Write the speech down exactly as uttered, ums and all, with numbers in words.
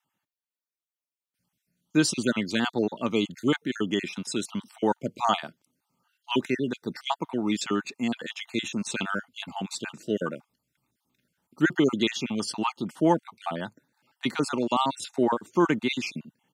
This is an example of a drip irrigation system for papaya, located at the Tropical Research and Education Center in Homestead, Florida. Drip irrigation was selected for papaya because it allows for fertigation